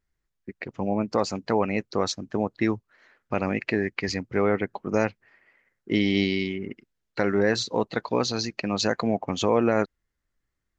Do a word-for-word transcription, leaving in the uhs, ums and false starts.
y que fue un momento bastante bonito, bastante emotivo para mí que, que siempre voy a recordar. Y tal vez otra cosa así que no sea como consolas.